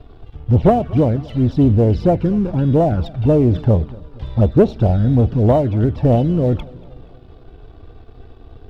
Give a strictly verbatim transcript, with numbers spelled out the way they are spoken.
The flap joints received their second and last glaze coat, but this time with the larger ten or